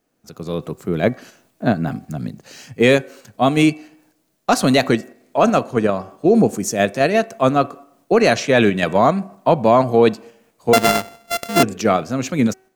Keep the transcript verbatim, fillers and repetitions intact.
ezek az adatok főleg. Nem, nem mind. Ami azt mondják, hogy annak, hogy a home office elterjedt, annak óriási előnye van abban, hogy, hogy field jobs. Na most megint